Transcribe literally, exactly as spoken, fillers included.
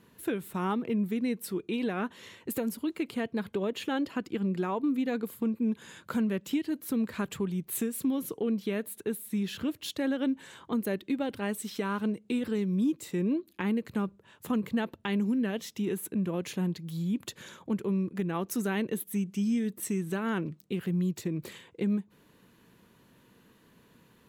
Farm in Venezuela ist dann zurückgekehrt nach Deutschland, hat ihren Glauben wiedergefunden, konvertierte zum Katholizismus und jetzt ist sie Schriftstellerin und seit über dreißig Jahren Eremitin, eine von knapp hundert, die es in Deutschland gibt. Und um genau zu sein, ist sie Diözesan-Eremitin im